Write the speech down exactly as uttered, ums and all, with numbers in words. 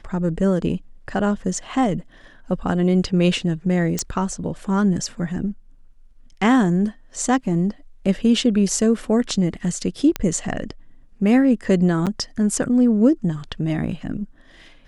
probability, cut off his head upon an intimation of Mary's possible fondness for him. And, second, if he should be so fortunate as to keep his head, Mary could not, and certainly would not, marry him.